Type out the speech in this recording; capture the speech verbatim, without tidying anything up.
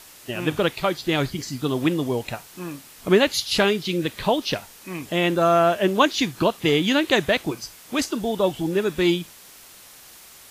now. Mm. They've got a coach now who thinks he's going to win the World Cup. Mm. I mean, that's changing the culture. Mm. And uh, and once you've got there, you don't go backwards. Western Bulldogs will never be